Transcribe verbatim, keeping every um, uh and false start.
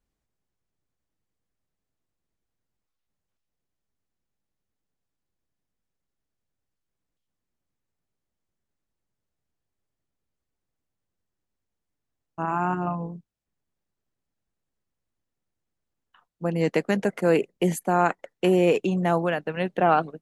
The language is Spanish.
Wow. Bueno, yo te cuento que hoy estaba eh, inaugurando en el trabajo.